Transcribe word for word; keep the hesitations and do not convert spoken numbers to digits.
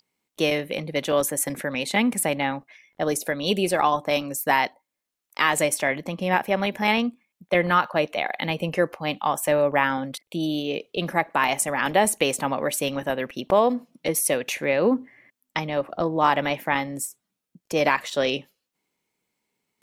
give individuals this information, because I know, at least for me, these are all things that as I started thinking about family planning, they're not quite there. And I think your point also around the incorrect bias around us based on what we're seeing with other people is so true. I know a lot of my friends did actually